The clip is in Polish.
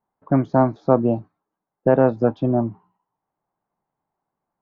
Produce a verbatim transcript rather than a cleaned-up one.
"Zamknąłem sam w sobie, teraz zaczynam."